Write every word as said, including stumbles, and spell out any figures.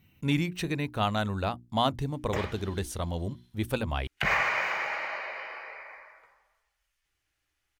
നിരീക്ഷകനെ കാണാനുള്ള മാധ്യമപ്രവർത്തകരുടെ ശ്രമവും വിഫലമായി